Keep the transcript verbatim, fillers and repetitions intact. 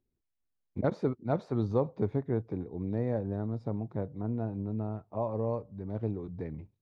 نفس نفس بالظبط فكرة الأمنية اللي أنا مثلا ممكن أتمنى إن أنا أقرأ دماغ اللي قدامي.